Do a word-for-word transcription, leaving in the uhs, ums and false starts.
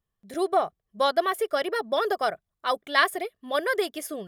ଧ୍ରୁବ, ବଦମାସି କରିବା ବନ୍ଦ କର ଆଉ କ୍ଲାସ୍‌ରେ ମନ ଦେଇକି ଶୁଣ୍!